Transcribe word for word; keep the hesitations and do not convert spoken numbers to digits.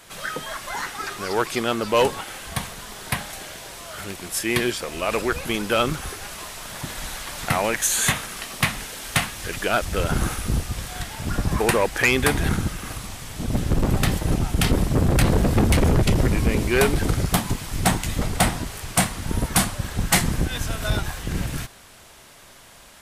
They're working on the boat. You can see there's a lot of work being done. Alex, they've got the boat all painted. Looking pretty dang good.